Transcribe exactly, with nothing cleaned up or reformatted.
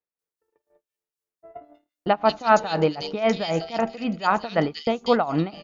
La facciata della chiesa è caratterizzata dalle sei colonne